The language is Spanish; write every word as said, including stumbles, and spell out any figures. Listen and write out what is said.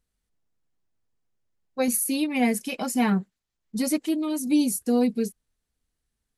Pues sí, mira, es que, o sea, yo sé que no has visto y pues